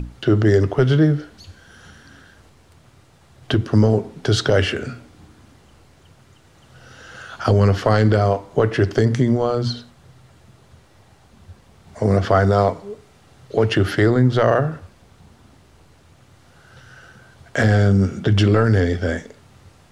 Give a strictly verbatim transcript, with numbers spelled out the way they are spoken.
to be inquisitive, to promote discussion. I want to find out what your thinking was. I want to find out what your feelings are. And did you learn anything?